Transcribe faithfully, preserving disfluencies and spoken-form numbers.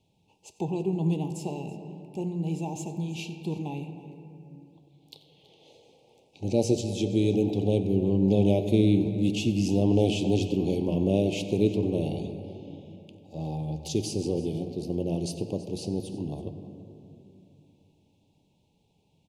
Z pohledu nominace ten nejzásadnější turnaj? Nedá se říct, že by jeden turnaj byl, měl nějaký větší význam než, než druhý. Máme čtyři turnaje, a tři v sezóně, to znamená listopad, prosinec, únor.